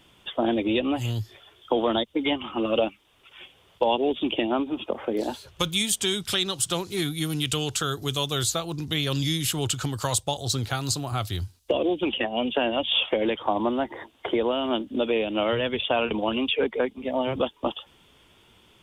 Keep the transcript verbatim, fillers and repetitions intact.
staying again, like, mm. overnight again. A lot of bottles and cans and stuff like that. But you do clean-ups, don't you? You and your daughter with others. That wouldn't be unusual to come across bottles and cans and what have you? Bottles and cans, uh, that's fairly common. Like Kayla and maybe an hour every Saturday morning to go out and get her a bit. But